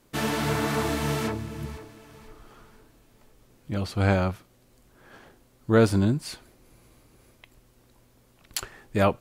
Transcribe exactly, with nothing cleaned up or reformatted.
You also have resonance. The out